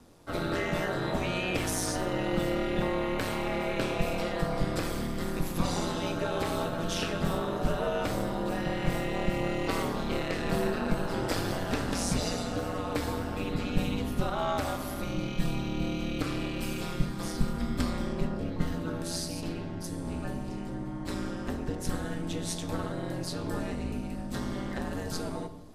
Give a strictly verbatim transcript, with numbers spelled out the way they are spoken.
Just runs away, that is all.